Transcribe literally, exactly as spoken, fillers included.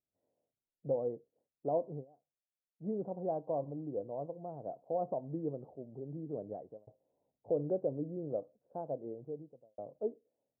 โดยแล้วทีเนี้ยยิ่งทรัพยากรมันเหลือน้อยมากๆอ่ะเพราะว่าซอมบี้มันคุมพื้นที่ส่วนใหญ่ใช่ไหมคนก็จะไม่ยิ่งแบบฆ่ากันเองเพื่อที่จะไปเอาเอ้ย